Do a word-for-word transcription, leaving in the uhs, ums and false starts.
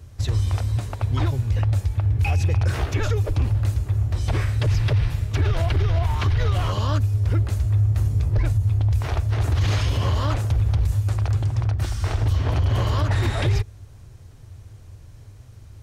にほんめ始め。